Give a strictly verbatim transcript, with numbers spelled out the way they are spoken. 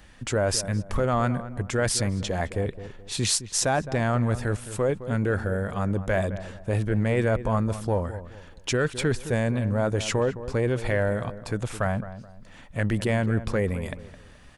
dress and put on a dressing jacket. She sat down with her foot under her on the bed that had been made up on the floor, jerked her thin and rather short plait of hair to the front, and began replaiting it.